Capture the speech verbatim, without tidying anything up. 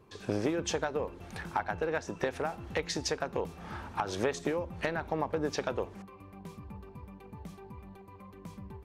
δύο τοις εκατό. Ακατέργαστη τέφρα έξι τοις εκατό. Ασβέστιο ένα κόμμα πέντε τοις εκατό.